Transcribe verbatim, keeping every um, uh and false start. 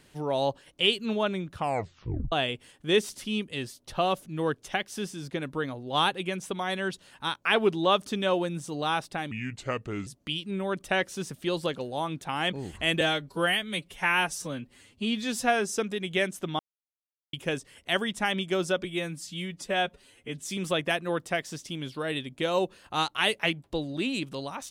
overall, eight and one in conference play. This team is tough. North Texas is going to bring a lot against the Miners. I, I would love to know when's the last time U T E P has beaten North Texas. It feels like a long time. Ooh. And uh, Grant McCasland, he just has something against the Miners, because every time he goes up against U T E P, it seems like that North Texas team is ready to go. Uh, I, I believe the last